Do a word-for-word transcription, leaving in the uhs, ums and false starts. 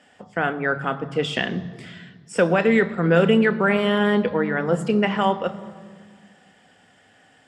from your competition. So whether you're promoting your brand or you're enlisting the help of